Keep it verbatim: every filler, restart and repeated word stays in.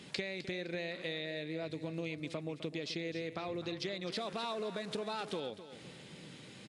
Keiper è arrivato con noi e mi fa molto piacere. Paolo Del Genio, ciao Paolo, ben trovato.